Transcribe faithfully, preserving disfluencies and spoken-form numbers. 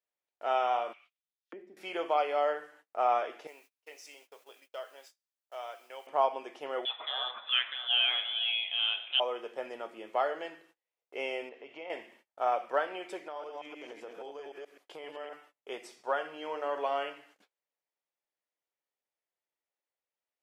Um, fifty feet of I R, uh, it can, can see in completely darkness. Uh, no problem. The camera will color depending on the environment. And again, uh, brand new technology, and it's an OLED camera. It's brand new in our line.